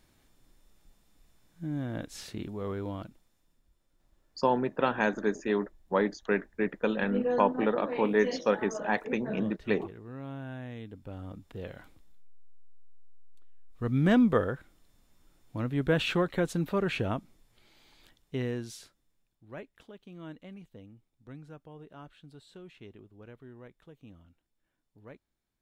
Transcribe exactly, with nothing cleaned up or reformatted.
Let's see where we want. Soumitra has received widespread critical and popular accolades for his acting in the play. Take it right about there. Remember, one of your best shortcuts in Photoshop is right-clicking on anything brings up all the options associated with whatever you're right-clicking on. Right